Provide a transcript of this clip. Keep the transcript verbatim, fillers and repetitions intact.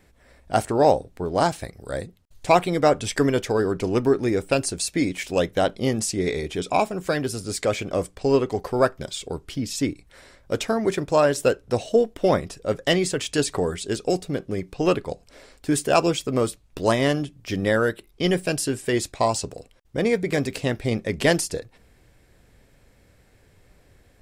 After all, we're laughing, right? Talking about discriminatory or deliberately offensive speech, like that in C A H, is often framed as a discussion of political correctness, or P C, a term which implies that the whole point of any such discourse is ultimately political, to establish the most bland, generic, inoffensive face possible. Many have begun to campaign against it.